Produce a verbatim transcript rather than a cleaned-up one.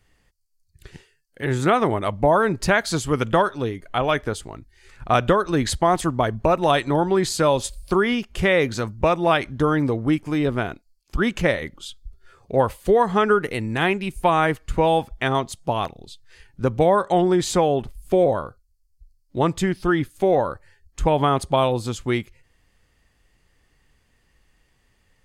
There's another one. A bar in Texas with a dart league. I like this one. A dart league sponsored by Bud Light normally sells three kegs of Bud Light during the weekly event. Three kegs. Or four hundred ninety-five twelve-ounce bottles. The bar only sold four. One, two, three, four twelve-ounce bottles this week.